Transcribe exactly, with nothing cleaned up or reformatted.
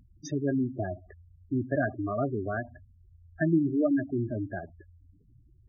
serenitat i prat maladobat, a ningú han acontentat.